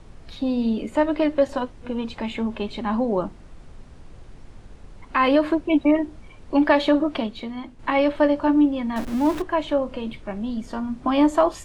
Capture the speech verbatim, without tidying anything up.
que. Sabe aquele pessoal que vende cachorro-quente na rua? Aí eu fui pedir um cachorro-quente, né? Aí eu falei com a menina, monta o cachorro-quente pra mim, só não põe a salsicha.